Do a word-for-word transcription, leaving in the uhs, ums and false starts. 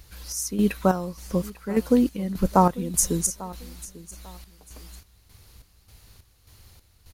Proceed well, both critically and with audiences.